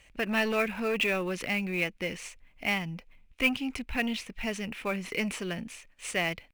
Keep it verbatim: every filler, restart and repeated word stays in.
But my lord Hojo was angry at this, and, thinking to punish the peasant for his insolence, said,